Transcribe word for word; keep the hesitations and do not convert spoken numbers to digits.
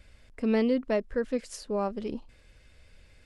commended by perfect suavity.